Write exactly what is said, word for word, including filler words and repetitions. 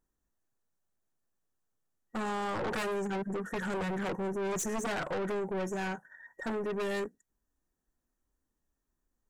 啊，我感觉咱们都非常难找工作，尤其是在欧洲国家，他们这边